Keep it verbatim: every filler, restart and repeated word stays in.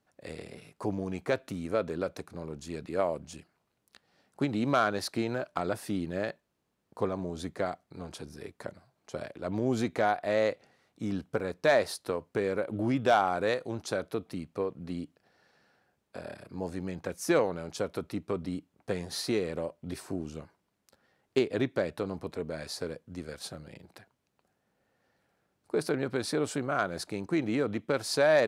eh, comunicativa della tecnologia di oggi. Quindi i Maneskin alla fine con la musica non ci azzeccano, cioè la musica è il pretesto per guidare un certo tipo di eh, movimentazione, un certo tipo di pensiero diffuso e, ripeto, non potrebbe essere diversamente. Questo è il mio pensiero sui Maneskin, quindi io di per sé